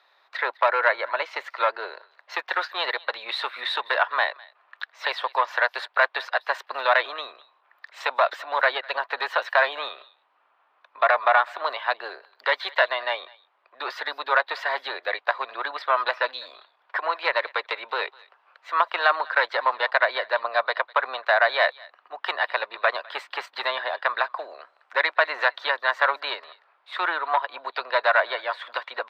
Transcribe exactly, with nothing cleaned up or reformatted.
Para rakyat Malaysia sekeluarga. Seterusnya daripada Yusuf Yusuf bin Ahmad. Saya sokong seratus peratus atas pengeluaran ini. Sebab semua rakyat tengah terdesak sekarang ini. Barang-barang semua naik harga. Gaji tak naik-naik. Duduk seribu dua ratus sahaja dari tahun dua ribu sembilan belas lagi. Kemudian daripada Teddy Bird. Semakin lama kerajaan membiarkan rakyat dan mengabaikan permintaan rakyat, mungkin akan lebih banyak kes-kes jenayah yang akan berlaku. Daripada Zakiyah Nasaruddin. Suri rumah ibu tunggal dan rakyat yang sudah tidak